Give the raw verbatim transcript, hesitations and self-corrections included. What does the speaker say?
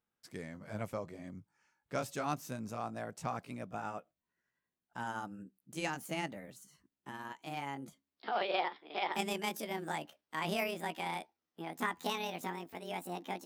game, N F L game. Gus Johnson's on there talking about um, Deion Sanders, uh, and oh yeah, yeah, and they mentioned him like I hear he's like a you know top candidate or something for the U S A head coach.